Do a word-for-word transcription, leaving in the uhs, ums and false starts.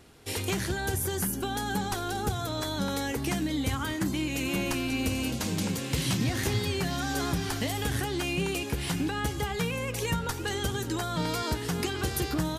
إخلاص الصبر كامل اللي عندي يا خليا أنا خليك بعد عليك يومك بالغدوة قلبتك